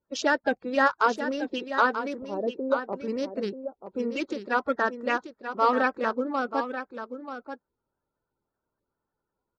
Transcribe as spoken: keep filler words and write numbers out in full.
अशा तकव्या आदमी आदमी भारतीय अभिनेत्री हिंदी चित्रपटातल्या वावराक लागून वळखत लागून वळखत